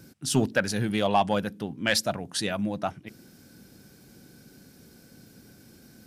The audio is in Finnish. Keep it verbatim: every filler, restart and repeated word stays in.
suhteellisen hyvin ollaan voitettu mestaruuksia ja muuta.